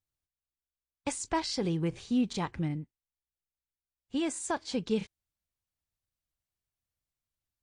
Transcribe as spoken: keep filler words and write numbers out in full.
Especially with Hugh Jackman. He is such a gift.